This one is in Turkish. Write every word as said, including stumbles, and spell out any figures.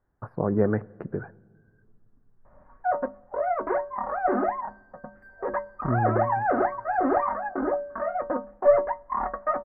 Aslında o yemek gibi. Hmm.